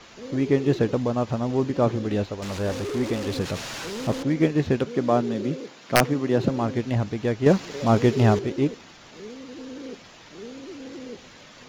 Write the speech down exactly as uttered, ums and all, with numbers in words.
Quick entry setup बना था ना, वो भी काफ़ी बढ़िया सा बना था यहाँ पे, क्विक एंट्री सेटअप। अब क्विक एंट्री सेटअप के बाद में भी काफ़ी बढ़िया सा मार्केट ने यहाँ पे क्या किया, मार्केट ने यहाँ पे एक